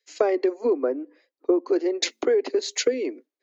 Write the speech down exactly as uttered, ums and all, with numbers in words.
Find a woman who could interpret his dream.